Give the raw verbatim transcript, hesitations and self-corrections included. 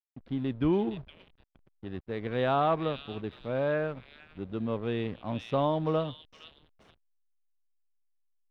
qu'il est doux, qu'il est agréable pour des frères de demeurer ensemble.